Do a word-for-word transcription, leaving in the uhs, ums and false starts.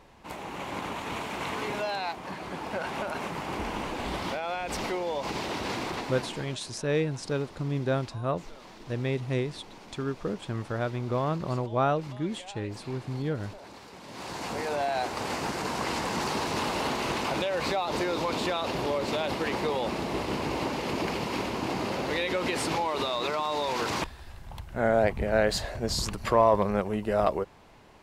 Look at that. Now that's cool. But strange to say, instead of coming down to help, they made haste to reproach him for having gone on a wild goose chase with Muir. Look at that. I've never shot through with one shot before, so that's pretty cool. We're gonna go get some more though, they're all over. Alright guys, this is the problem that we got with